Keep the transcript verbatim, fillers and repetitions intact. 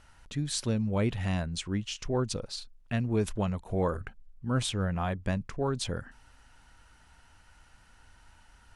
Two slim white hands reached towards us, and with one accord, Mercer and I bent towards her.